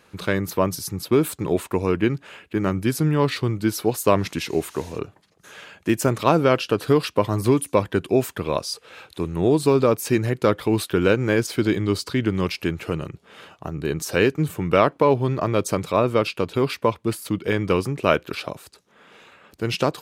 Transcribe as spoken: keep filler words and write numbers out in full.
Am dreiundzwanzigsten zwölften aufgeholt gin, den an diesem Jahr schon dis Woch Samstich aufgeholt. Die Zentralwerkstatt Hirschbach an Sulzbach get aufgerast. Donno soll da zehn Hektar groß Gelände für die Industrie genutzt stehen können. An den Zelten vom Bergbau hun an der Zentralwerkstatt Hirschbach bis zu tausend Leute geschafft. Den Stadt